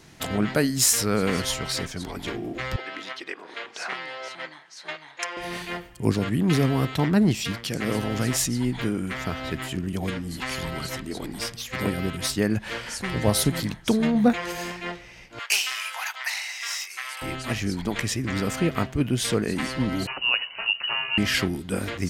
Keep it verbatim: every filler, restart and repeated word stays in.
On le païsse euh, sur C F M Radio pour des musiques et des mondes. Aujourd'hui, nous avons un temps magnifique, alors on va essayer de... Enfin, c'est de l'ironie, excusez-moi, c'est de l'ironie, il suffit de regarder le ciel pour voir ce qu'il tombe. Et voilà. Et moi, je vais donc essayer de vous offrir un peu de soleil. Des chaudes, des